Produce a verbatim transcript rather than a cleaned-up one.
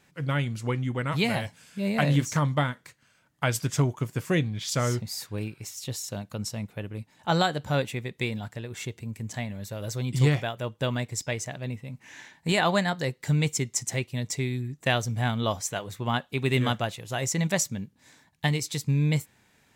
names when you went up yeah. there. Yeah, yeah, and you've come back as the talk of the Fringe. So, so sweet. It's just uh, gone so incredibly. I like the poetry of it being like a little shipping container as well. That's when you talk yeah. about they'll they'll make a space out of anything. Yeah, I went up there committed to taking a two thousand pound loss. That was my, within yeah. my budget. I was like, it's an investment, and it's just myth.